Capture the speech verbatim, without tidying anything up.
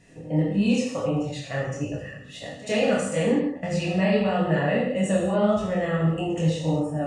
in the beautiful English county of Hampshire. Jane Austen, as you may well know, is a world-renowned English author